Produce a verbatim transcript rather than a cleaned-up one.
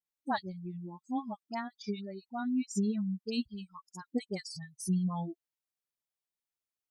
法人員和科學家處理關於使用機器學習的日常事務。